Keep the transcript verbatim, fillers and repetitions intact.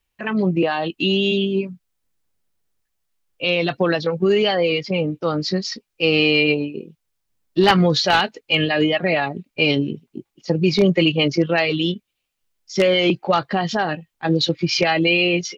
Guerra Mundial y eh, la población judía de ese entonces, eh, la Mossad en la vida real, el Servicio de Inteligencia israelí, se dedicó a cazar a los oficiales